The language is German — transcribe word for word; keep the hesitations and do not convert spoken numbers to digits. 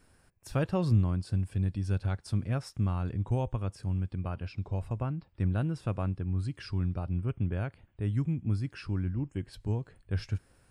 zweitausendneunzehn findet dieser Tag zum ersten Mal in Kooperation mit dem Badischen Chorverband, dem Landesverband der Musikschulen Baden-Württemberg, der Jugendmusikschule Ludwigsburg, der Stiftung